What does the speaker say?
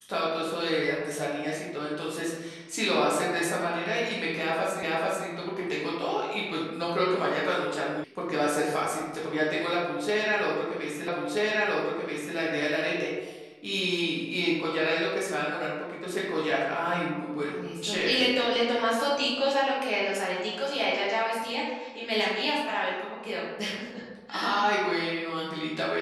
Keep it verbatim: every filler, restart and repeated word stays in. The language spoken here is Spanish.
todo eso de artesanías y todo, entonces, sí lo va a hacer de esa manera y me queda fácil, queda facilito porque tengo todo y pues no creo que me vaya a trasnochar mucho porque va a ser fácil, porque ya tengo la pulsera, lo otro que me dice la pulsera, lo otro que me dice la idea del arete y, y el collar ahí lo que se va a demorar un poquito es el collar, ay, muy bueno, Listo. Y le, chévere. to- le tomas foticos a lo que los areticos y a ella ya vestida y me la envías para ver cómo quedó. Ay, bueno, Angelita,